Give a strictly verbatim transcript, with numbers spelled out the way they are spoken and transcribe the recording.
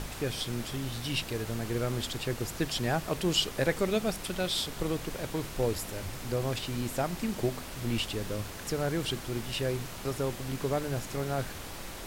pierwszym, czyli dziś, kiedy to nagrywamy z trzeciego stycznia. Otóż rekordowa sprzedaż produktów Apple w Polsce donosi sam Tim Cook w liście do akcjonariuszy, który dzisiaj został opublikowany na stronach